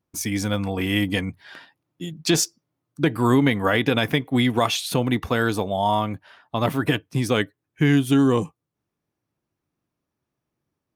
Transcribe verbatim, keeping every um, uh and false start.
season in the league, and just the grooming, right? And I think we rushed so many players along. I'll never forget, he's like, hey, is there a